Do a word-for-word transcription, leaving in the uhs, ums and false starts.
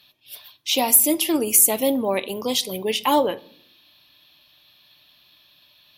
She has since released seven more English-language albums.